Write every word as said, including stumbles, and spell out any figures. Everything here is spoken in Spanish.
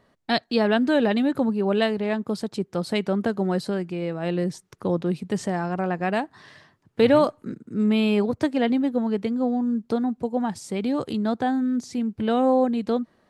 Ah, y hablando del anime, como que igual le agregan cosas chistosas y tontas, como eso de que Bailes, como tú dijiste, se agarra la cara. Ujú. Pero m- me gusta que el anime como que tenga un tono un poco más serio y no tan simplón y tonto.